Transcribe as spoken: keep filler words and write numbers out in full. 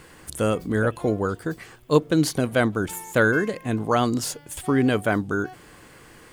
The Miracle Worker opens November third and runs through November